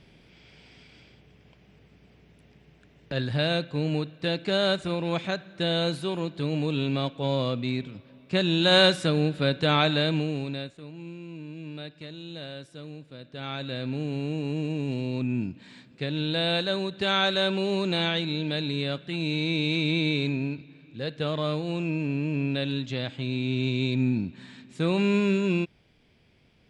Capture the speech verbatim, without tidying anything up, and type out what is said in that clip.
ألهاكم التكاثر حتى زرتم المقابر كلا سوف تعلمون ثم كلا سوف تعلمون كلا لو تعلمون علم اليقين لترون الجحيم ثم